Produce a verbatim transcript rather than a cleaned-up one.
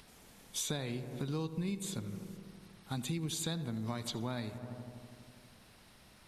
Say, the Lord needs them, and he will send them right away.